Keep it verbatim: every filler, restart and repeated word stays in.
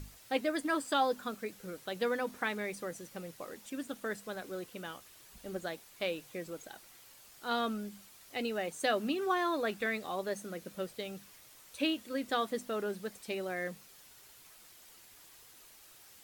Like, there was no solid concrete proof. Like, there were no primary sources coming forward. She was the first one that really came out and was like, hey, here's what's up. Um, anyway, so, meanwhile, like, during all this and, like, the posting, Tate deletes all of his photos with Taylor.